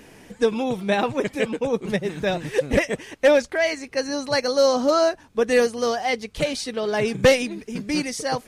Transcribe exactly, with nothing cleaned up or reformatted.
The movement, with the movement, though. It, it was crazy because it was like a little hood, but there was a little educational. Like he beat, he beat himself